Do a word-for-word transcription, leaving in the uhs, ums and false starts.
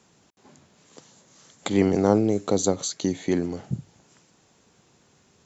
криминальные казахские фильмы